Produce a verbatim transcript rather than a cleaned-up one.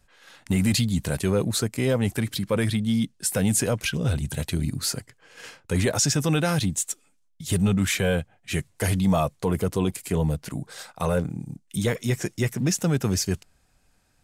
Někdy řídí traťové úseky a v některých případech řídí stanici a přilehlý traťový úsek. Takže asi se to nedá říct jednoduše, že každý má tolik a tolik kilometrů. Ale jak, jak, jak byste mi to vysvětlili?